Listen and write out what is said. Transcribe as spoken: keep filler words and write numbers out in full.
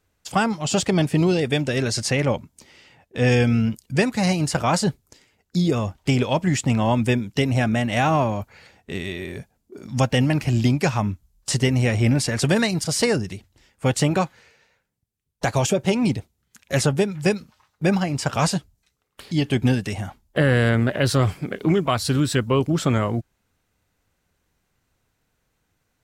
frem, og så skal man finde ud af, hvem der ellers er tale om. Øhm, hvem kan have interesse i at dele oplysninger om, hvem den her mand er, og øh, hvordan man kan linke ham til den her hændelse? Altså, hvem er interesseret i det? For jeg tænker, der kan også være penge i det. Altså, hvem, hvem, hvem har interesse i at dykke ned i det her? Øhm, altså, umiddelbart ser det ud til, at både russerne og